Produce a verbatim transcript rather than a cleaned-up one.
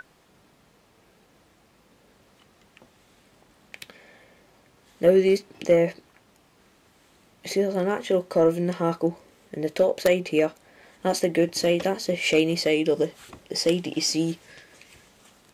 Now these the see there's a natural curve in the hackle in the top side here. That's the good side, that's the shiny side, or the, the side that you see